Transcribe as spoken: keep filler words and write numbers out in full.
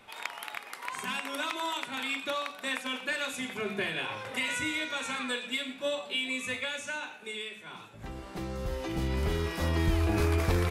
Saludamos a Javito de Solteros Sin Frontera, que sigue pasando el tiempo y ni se casa ni deja.